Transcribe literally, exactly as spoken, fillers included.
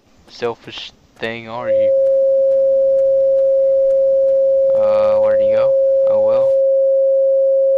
selfish thing are you? Uh, where'd he go? Oh well.